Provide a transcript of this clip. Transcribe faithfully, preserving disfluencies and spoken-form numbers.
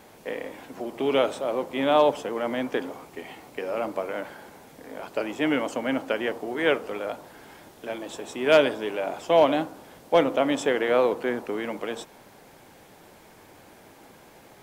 Eh, futuros adoquinados, seguramente los que quedarán para eh, hasta diciembre más o menos estaría cubierto la, las necesidades de la zona. Bueno, también se ha agregado, ustedes tuvieron presente